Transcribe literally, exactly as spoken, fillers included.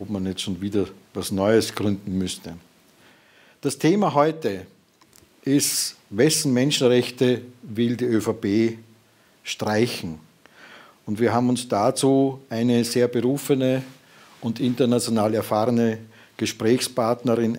ob man nicht schon wieder was Neues gründen müsste. Das Thema heute ist, wessen Menschenrechte will die ÖVP streichen? Und wir haben uns dazu eine sehr berufene und international erfahrene Gesprächspartnerin